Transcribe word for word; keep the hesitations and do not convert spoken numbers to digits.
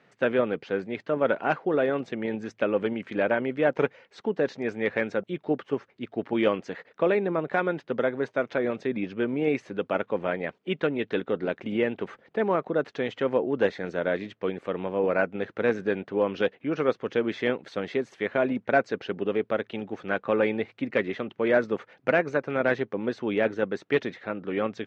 Stawiony przez nich towar, a hulający między stalowymi filarami wiatr skutecznie zniechęca i kupców, i kupujących. Kolejny mankament to brak wystarczającej liczby miejsc do parkowania. I to nie tylko dla klientów. Temu akurat częściowo uda się zaradzić, poinformował radnych prezydent Łomży. Już rozpoczęły się w sąsiedztwie hali prace przy budowie parkingów na kolejnych kilkadziesiąt pojazdów. Brak za to na razie pomysłu, jak zabezpieczyć handlujących